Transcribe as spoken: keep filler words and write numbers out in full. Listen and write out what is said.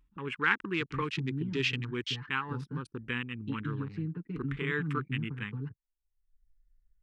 I was rapidly approaching the condition in which Alice must have been in Wonderland, prepared for anything.